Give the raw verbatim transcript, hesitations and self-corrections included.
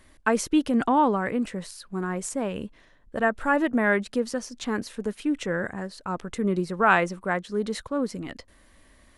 I speak in all our interests when I say that our private marriage gives us a chance for the future, as opportunities arise, of gradually disclosing it.